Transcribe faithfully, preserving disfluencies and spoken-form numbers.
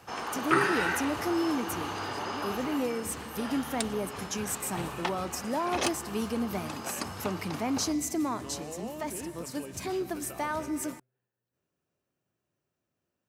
To the creating a community. Over the years, Vegan Friendly has produced some of the world's largest vegan events, from conventions to marches and festivals with tens of thousands of